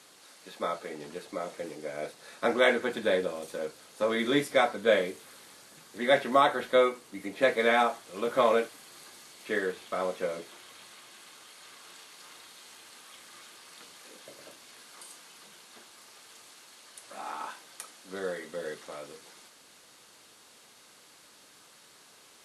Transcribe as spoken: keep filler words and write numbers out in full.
Just my opinion. Just my opinion, guys. I'm glad to put the date on. So, so we at least got the date. If you got your microscope, you can check it out. Look on it. Cheers. Final chug. Ah, very, very pleasant.